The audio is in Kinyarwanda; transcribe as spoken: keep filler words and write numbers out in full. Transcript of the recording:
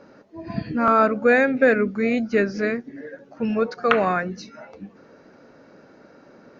nta rwembe rwigeze ku mutwe wanjye